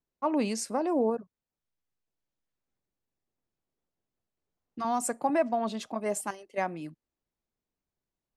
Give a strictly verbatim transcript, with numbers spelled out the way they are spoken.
Falo isso, valeu ouro. Nossa, como é bom a gente conversar entre amigos.